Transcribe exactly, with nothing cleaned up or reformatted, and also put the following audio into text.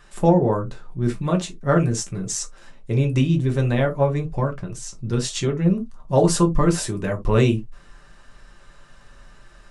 forward with much earnestness, and indeed with an air of importance. Those children also pursue their play.